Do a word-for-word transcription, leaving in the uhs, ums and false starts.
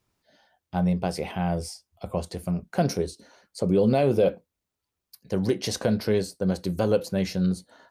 and the impacts it has across different countries. So we all know that the richest countries, the most developed nations,